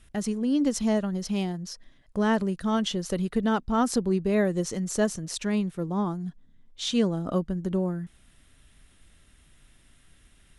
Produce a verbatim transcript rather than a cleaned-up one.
as he leaned his head on his hands, gladly conscious that he could not possibly bear this incessant strain for long. Sheila opened the door.